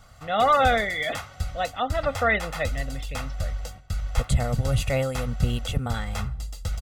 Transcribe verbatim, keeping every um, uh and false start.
No! Like, I'll have a frozen Coke, no, the machine's broken. The terrible Australian, B. Jermaine.